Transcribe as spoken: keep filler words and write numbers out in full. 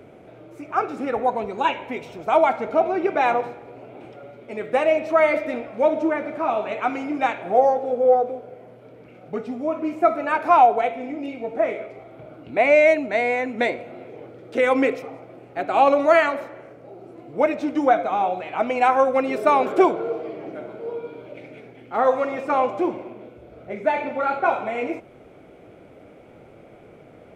See, I'm just here to work on your light fixtures. I watched a couple of your battles, and if that ain't trash, then what would you have to call it? I mean, you're not horrible, horrible, but you would be something I call whack, and you need repair. Man, man, man. Kel Mitchell, after all them rounds, what did you do after all that? I mean, I heard one of your songs too. I heard one of your songs too. Exactly what I thought, man.